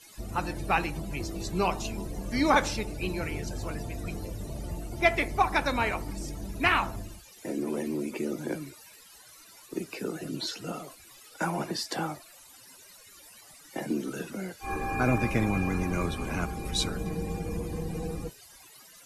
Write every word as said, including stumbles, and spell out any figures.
have the ballet do business, not you. Do you have shit in your ears as well as between you? Get the fuck out of my office, now! And when we kill him, we kill him slow. I want his tongue and liver. I don't think anyone really knows what happened for certain.